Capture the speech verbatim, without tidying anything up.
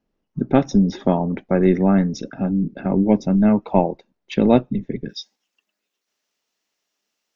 The patterns formed by these lines are what are now called Chladni figures.